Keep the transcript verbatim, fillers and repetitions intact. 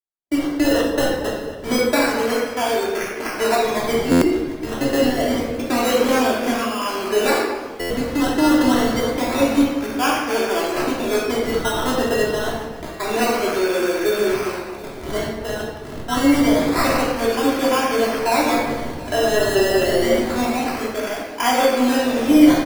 avec une